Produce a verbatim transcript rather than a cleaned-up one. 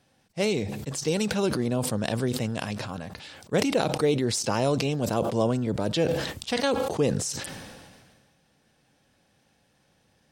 Hey, it's Danny Pellegrino from Everything Iconic. Ready to upgrade your style game without blowing your budget? Check out Quince.